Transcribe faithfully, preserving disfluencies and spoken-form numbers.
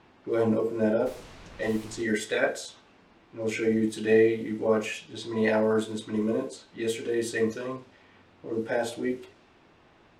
Go ahead and open that up and you can see your stats. And it'll show you today you've watched this many hours and this many minutes. Yesterday, same thing. Over the past week,